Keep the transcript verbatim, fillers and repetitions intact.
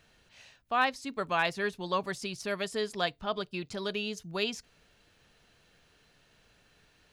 Five supervisors will oversee services like public utilities, waste